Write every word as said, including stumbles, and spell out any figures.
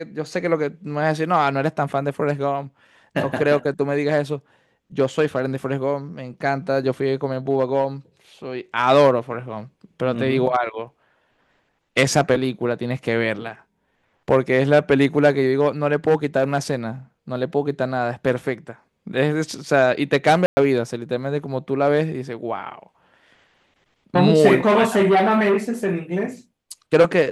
yo sé que lo que me vas a decir, no, no eres tan fan de Forrest Gump. No creo que tú me digas eso. Yo soy fan de Forrest Gump, me encanta. Yo fui con el Bubba Gump, soy, adoro Forrest Gump. Pero te Ujú. digo algo, esa película tienes que verla. Porque es la película que yo digo, no le puedo quitar una escena, no le puedo quitar nada, es perfecta. Es- es- o sea, y te cambia la vida, o sea, literalmente como tú la ves y dices, wow, ¿Cómo se, muy cómo buena. se llama, me dices en inglés? Creo que